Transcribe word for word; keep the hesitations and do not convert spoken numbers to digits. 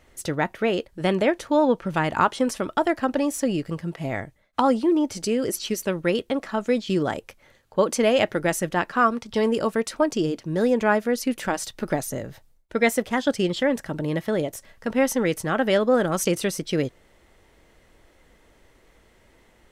direct rate, then their tool will provide options from other companies so you can compare. All you need to do is choose the rate and coverage you like. Quote today at Progressive dot com to join the over twenty-eight million drivers who trust Progressive. Progressive Casualty Insurance Company and Affiliates. Comparison rates not available in all states or situations.